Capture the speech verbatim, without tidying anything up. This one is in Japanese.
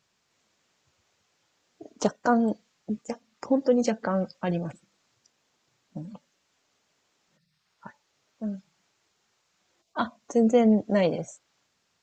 若干、じゃ、本当に若干あります。うん。はい。うん。あ、全然ないです。